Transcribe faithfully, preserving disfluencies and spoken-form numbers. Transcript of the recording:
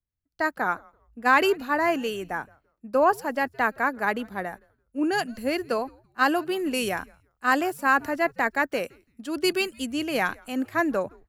ᱴᱟᱠᱟ ᱜᱟᱹᱰᱤ ᱵᱷᱟᱲᱟᱭ ᱞᱟᱹᱭ ᱮᱫᱟ, ᱫᱚᱥ ᱦᱟᱡᱟᱨ ᱴᱟᱠᱟ ᱜᱟᱹᱰᱤ ᱵᱷᱟᱲᱟ ᱾ ᱩᱱᱟᱹᱜ ᱰᱷᱮᱨ ᱫᱚ ᱟᱞᱚᱵᱤᱱ ᱞᱟᱹᱭᱟ, ᱟᱞᱮ ᱥᱟᱛ ᱦᱟᱡᱟᱨ ᱴᱟᱠᱟ ᱛᱮ ᱡᱩᱫᱤ ᱵᱤᱱ ᱤᱫᱤ ᱞᱮᱭᱟ ᱮᱱᱠᱷᱟᱱ ᱫᱚ